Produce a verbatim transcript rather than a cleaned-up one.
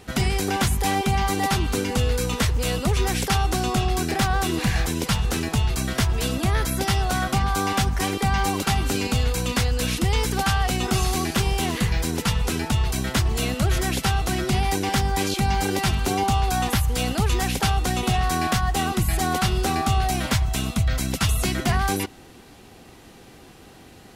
Ты просто рядом был, мне нужно, чтобы утром меня целовал, когда уходил. Мне нужны твои руки, мне нужно, чтобы не было черных полос, мне нужно, чтобы рядом со мной всегда.